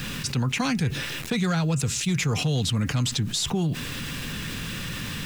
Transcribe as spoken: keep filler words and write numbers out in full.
We're trying to figure out what the future holds when it comes to school